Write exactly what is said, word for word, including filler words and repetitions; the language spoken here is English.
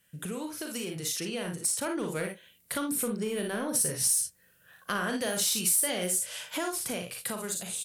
growth of the industry and its turnover come from their analysis. And as she says, health tech covers a